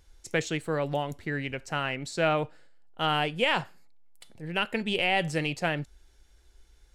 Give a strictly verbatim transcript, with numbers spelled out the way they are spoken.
especially for a long period of time. So, uh, yeah, there's not going to be ads anytime.